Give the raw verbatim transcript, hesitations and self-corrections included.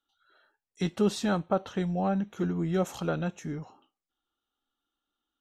est aussi un patrimoine que lui offre la nature.